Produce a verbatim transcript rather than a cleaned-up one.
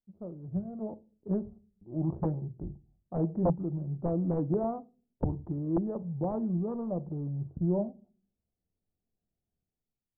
El género es urgente, hay que implementarla ya porque ella va a ayudar a la prevención